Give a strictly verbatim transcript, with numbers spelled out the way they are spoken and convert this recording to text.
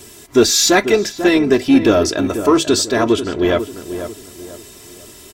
The second thing that he does, and the first establishment we have